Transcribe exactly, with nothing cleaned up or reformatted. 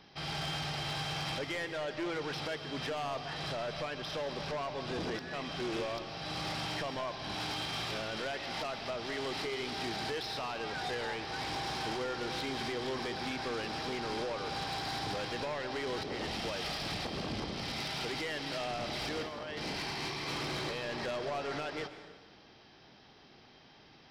Again, uh, doing a respectable job, uh, trying to solve the problems as they come to uh, come up. Uh, they're actually talking about relocating to this side of the ferry to where there seems to be a little bit deeper and cleaner water. But they've already relocated twice. But again, uh, doing all right. And uh, while they're not hitting